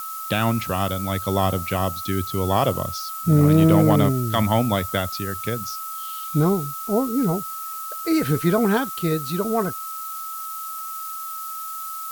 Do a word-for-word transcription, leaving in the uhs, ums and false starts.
downtrodden like a lot of jobs do to a lot of us. You know, mm. and you don't want to come home like that to your kids. No. Or, you know, if, if you don't have kids, you don't want to